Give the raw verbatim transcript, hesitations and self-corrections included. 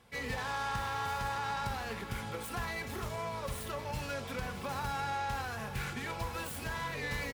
Як без неї просто не треба.